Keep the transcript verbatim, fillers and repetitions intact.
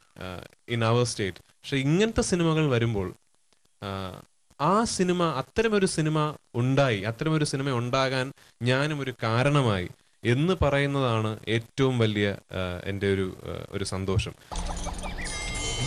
In our state. പക്ഷെ ഇങ്ങനത്തെ സിനിമകൾ വരുമ്പോൾ ആ സിനിമ, അത്തരമൊരു സിനിമ ഉണ്ടായി, അത്തരമൊരു സിനിമ ഉണ്ടാകാൻ ഞാനും ഒരു കാരണമായി എന്ന് പറയുന്നതാണ് ഏറ്റവും വലിയ എൻ്റെ ഒരു ഒരു സന്തോഷം.